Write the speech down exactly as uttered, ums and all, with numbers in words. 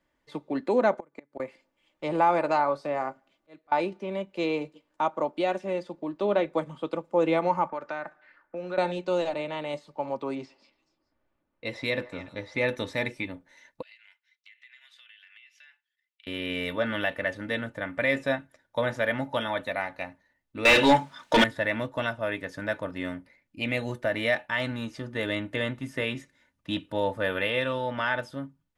su cultura, porque pues es la verdad, o sea, el país tiene que apropiarse de su cultura y pues nosotros podríamos aportar un granito de arena en eso, como tú dices. Es cierto, es cierto, Sergio. Bueno, ya tenemos sobre la mesa, eh, bueno, la creación de nuestra empresa. Comenzaremos con la guacharaca. Luego comenzaremos con la fabricación de acordeón. Y me gustaría a inicios de dos mil veintiséis, tipo febrero o marzo,